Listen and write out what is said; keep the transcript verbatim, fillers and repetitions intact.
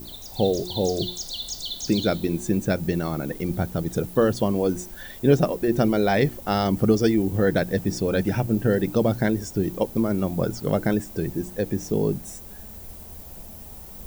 how how things have been since I've been on and the impact of it. So the first one was, you know, it's an update on my life. Um, for those of you who heard that episode, if you haven't heard it, go back and listen to it. Up the man numbers, go back and listen to it. It's episodes